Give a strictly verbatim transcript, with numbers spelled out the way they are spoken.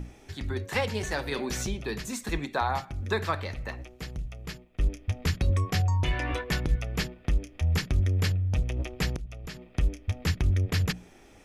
qui peut très bien servir aussi de distributeur de croquettes.